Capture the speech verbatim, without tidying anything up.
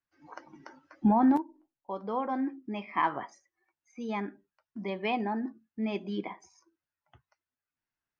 Mono odoron ne havas, sian devenon ne diras.